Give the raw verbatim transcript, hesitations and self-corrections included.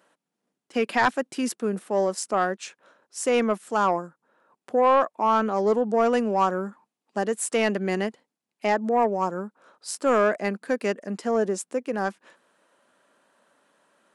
Take half a teaspoonful of starch, same of flour. Pour on a little boiling water, let it stand a minute, add more water, stir and cook it until it is thick enough